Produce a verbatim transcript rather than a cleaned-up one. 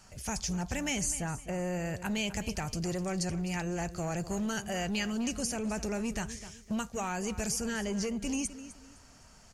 Faccio una premessa, eh, a me è capitato di rivolgermi al Corecom, eh, mi hanno non dico salvato la vita, ma quasi, personale gentilissimo.